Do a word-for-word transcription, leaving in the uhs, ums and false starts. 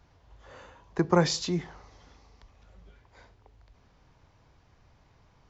ты прости